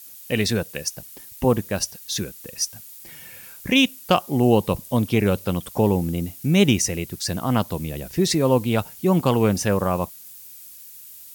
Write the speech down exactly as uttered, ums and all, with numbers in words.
eli syötteestä, podcast-syötteestä. Riitta Luoto on kirjoittanut kolumnin Mediselityksen anatomia ja fysiologia, jonka luen seuraava